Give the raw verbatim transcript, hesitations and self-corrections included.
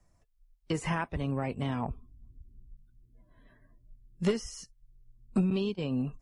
is happening right now. This meeting